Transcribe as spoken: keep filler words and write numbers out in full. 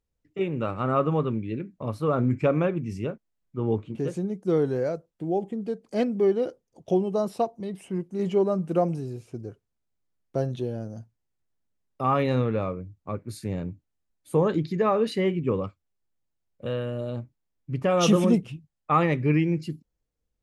Şeyim daha hani adım adım gidelim. Aslında ben mükemmel bir dizi ya. The Walking Dead. Kesinlikle öyle ya. The Walking Dead en böyle konudan sapmayıp sürükleyici olan dram dizisidir. Bence yani. Aynen öyle abi. Haklısın yani. Sonra ikide abi şeye gidiyorlar. Ee, bir tane adamın Çiftlik. aynen Green'in çift.